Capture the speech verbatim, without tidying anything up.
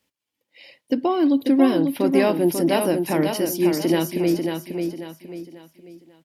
The boy looked the around boy looked for around the ovens for and the other apparatus used in alchemy.